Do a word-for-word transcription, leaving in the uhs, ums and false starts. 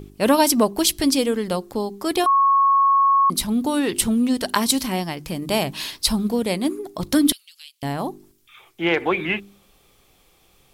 여러 가지 먹고 싶은 재료를 넣고 끓여 전골 종류도 아주 다양할 텐데 전골에는 어떤 종류가 있나요? 예, 뭐 일